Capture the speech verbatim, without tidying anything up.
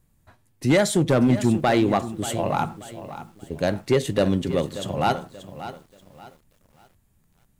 dia sudah menjumpai waktu sholat, gitu kan? Dia sudah menjumpai waktu sholat.